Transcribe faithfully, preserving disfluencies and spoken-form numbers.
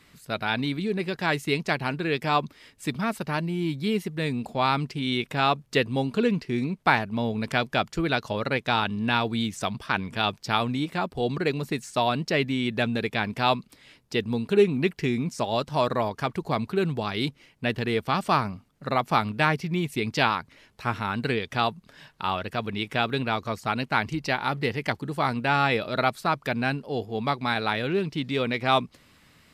สถานีวิทยุในเครือข่ายเสียงจากฐานเรือครับสิบห้าสถานียี่สิบเอ็ดความถี่ครับเจ็ดโมงครึ่งถึงแปดโมงนะครับกับช่วงเวลาของรายการนาวีสัมพันธ์ครับเช้านี้ครับผมเริงมศิษย์สอนใจดีดำเนินรายการครับเจ็ดโมงครึ่งนึกถึงสทรครับทุกความเคลื่อนไหวในทะเลฟ้าฝั่งรับฟังได้ที่นี่เสียงจากทหารเรือครับเอาละครับวันนี้ครับเรื่องราวข่าวสารต่างๆที่จะอัปเดตให้กับคุณผู้ฟังได้รับทราบกันนั้นโอ้โหมากมายหลายเรื่องทีเดียวนะครับ